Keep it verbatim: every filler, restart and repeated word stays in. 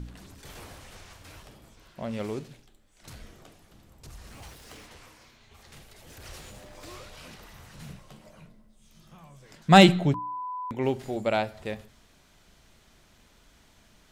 On e lud. Majku glupu, brate.